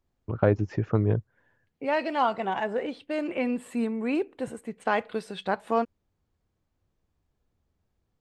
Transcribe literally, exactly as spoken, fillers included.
Reiseziel von mir. Ja, genau, genau. Also ich bin in Siem Reap, das ist die zweitgrößte Stadt von